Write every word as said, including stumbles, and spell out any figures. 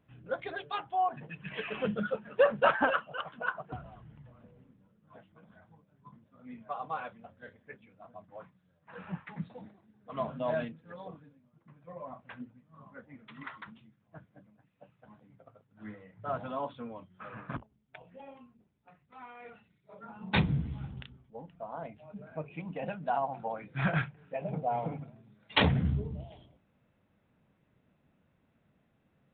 Look at this bad boy! I mean, but I might have enough to take a picture of that bad boy. I'm not, no, I mean... That's an awesome one. One five. Fucking get him down, boys. Get him down.